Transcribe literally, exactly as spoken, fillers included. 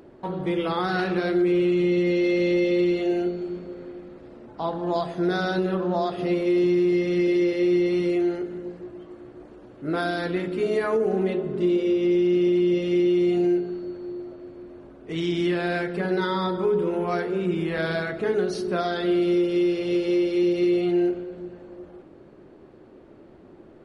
رب العالمين الرحمن الرحيم مالك يوم الدين إياك نعبد وإياك نستعين